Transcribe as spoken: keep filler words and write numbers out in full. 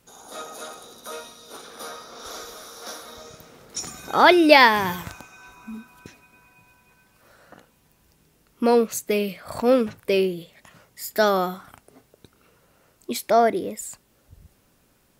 Olha! Monster Hunter Store. Histórias.